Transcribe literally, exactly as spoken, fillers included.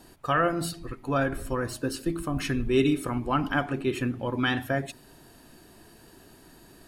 Currents required for a specific function vary from one application or manufacturer.